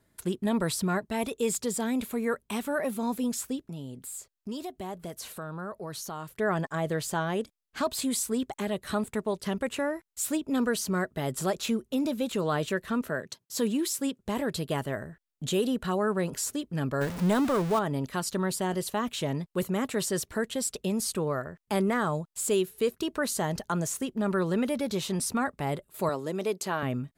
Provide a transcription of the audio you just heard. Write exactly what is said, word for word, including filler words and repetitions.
Sleep Number Smart Bed is designed for your ever-evolving sleep needs. Need a bed that's firmer or softer on either side? Helps you sleep at a comfortable temperature? Sleep Number Smart Beds let you individualize your comfort, so you sleep better together. J D Power ranks Sleep Number number one in customer satisfaction with mattresses purchased in-store. And now, save fifty percent on the Sleep Number Limited Edition Smart Bed for a limited time.